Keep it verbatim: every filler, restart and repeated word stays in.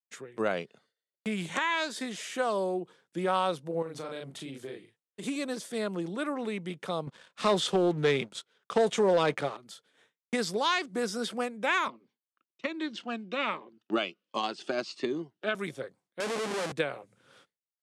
Right. He has his show, The Osbournes, on M T V. He and his family literally become household names, cultural icons. His live business went down. Attendance went down. Right. Ozfest, too? Everything. Everything went down.